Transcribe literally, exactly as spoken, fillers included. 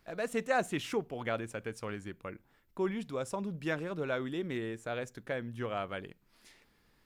Eh ben, c'était assez chaud pour garder sa tête sur les épaules. Coluche doit sans doute bien rire de là où il est, mais ça reste quand même dur à avaler.